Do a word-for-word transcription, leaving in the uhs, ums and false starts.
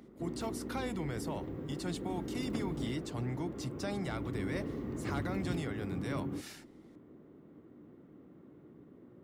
고척 스카이돔에서 이천십오 케이비오기 전국 직장인 야구대회 사 강전이 열렸는데요.